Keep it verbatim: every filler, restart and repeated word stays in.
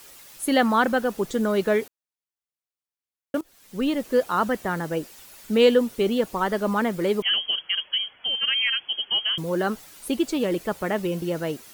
சில மார்பக புற்றுநோய்கள் உயிருக்கு ஆபத்தானவை, மேலும் பெரிய பாதகமான விளைவுகள் மூலம் சிகிச்சை அளிக்கப்பட வேண்டியவை.